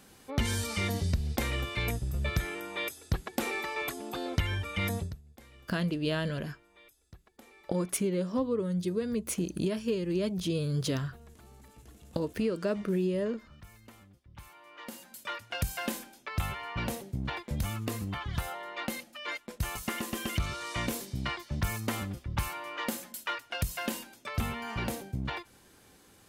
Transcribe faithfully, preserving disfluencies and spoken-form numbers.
kandi byanora otireho burungi bw'emiti yaheru ya jinja Opio Gabriel